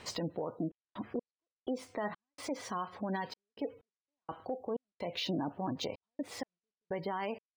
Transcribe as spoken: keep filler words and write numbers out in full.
most important, इस तरह से साफ होना चाहिए कि आपको कोई इन्फेक्शन ना पहुंचे, बजाय